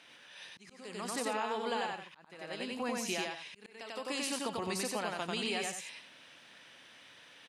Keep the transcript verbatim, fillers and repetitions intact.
Dijo que no se va a doblar ante la delincuencia y recalcó que hizo el compromiso con las familias